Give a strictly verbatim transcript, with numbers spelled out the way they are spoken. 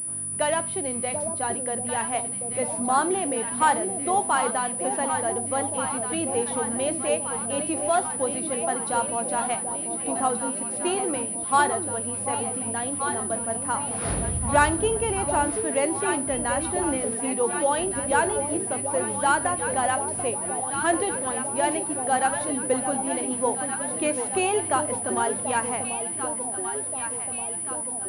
Corruption index जारी कर दिया है। इस मामले में भारत दो पायदान फिसलकर एक सौ तिरासी देशों में से इक्यासी पोजीशन पर जा पहुंचा है। दो हज़ार सोलह में भारत वही उन्यासी नंबर पर था। रैंकिंग के लिए ट्रांसपेरेंसी इंटरनेशनल ने जीरो पॉइंट यानी कि सबसे ज्यादा करप्ट से हंड्रेड पॉइंट यानी कि करप्शन बिल्कुल भी नहीं हो के स्केल का इस्तेमाल किया है।